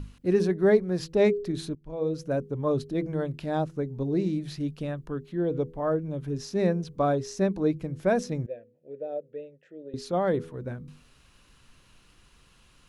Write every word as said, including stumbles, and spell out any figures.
It is a great mistake to suppose that the most ignorant Catholic believes he can procure the pardon of his sins by simply confessing them without being truly sorry for them.